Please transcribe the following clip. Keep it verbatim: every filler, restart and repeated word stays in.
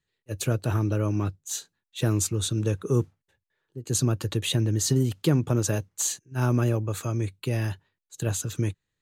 Jag tror att det handlar om att känslor som dök upp, lite som att jag typ kände mig sviken på något sätt när man jobbar för mycket, stressar för mycket.